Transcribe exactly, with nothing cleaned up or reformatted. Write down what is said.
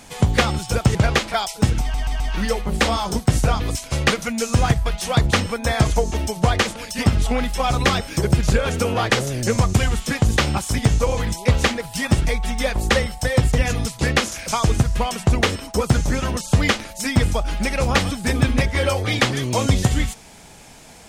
Coppers, W helicopters. We open fire, who can stop us? Living the life of tripe juveniles, hoping for righteous. Getting twenty-five to life if the judge don't like us. In my clearest pictures, I see authorities itching to get us. A T F, state feds, scandalous bitches. How was it promised to us? Was it bitter or sweet? See, if a nigga don't hustle, then the nigga don't eat. On these streets.